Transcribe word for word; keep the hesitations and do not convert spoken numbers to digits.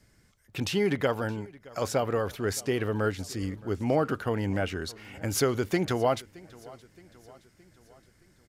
continue to govern El Salvador through a state of emergency with more draconian measures. And so the thing to watch